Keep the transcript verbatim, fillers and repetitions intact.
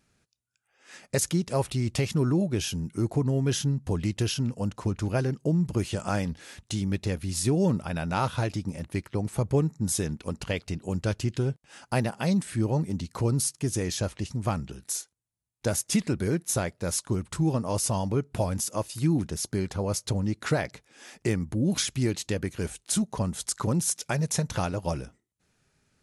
Es geht auf die technologischen, ökonomischen, politischen und kulturellen Umbrüche ein, die mit der Vision einer nachhaltigen Entwicklung verbunden sind und trägt den Untertitel »Eine Einführung in die Kunst gesellschaftlichen Wandels«. Das Titelbild zeigt das Skulpturenensemble Points of View des Bildhauers Tony Cragg. Im Buch spielt der Begriff Zukunftskunst eine zentrale Rolle.